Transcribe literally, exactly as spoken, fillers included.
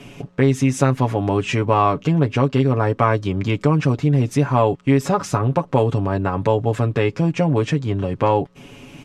卑斯山火服務處話，經歷咗幾個禮拜炎熱乾燥天氣之後，預測省北部同埋南部部分地區將會出現雷暴。